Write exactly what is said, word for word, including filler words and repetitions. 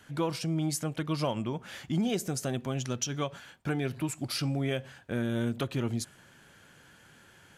gorszym ministrem tego rządu i nie jestem w stanie pojąć, dlaczego premier Tusk utrzymuje e, to kierownictwo.